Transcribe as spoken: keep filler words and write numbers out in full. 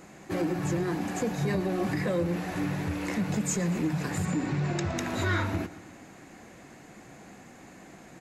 내겠지만 제 기억으로 그건 그렇게 지어진 것 같습니다.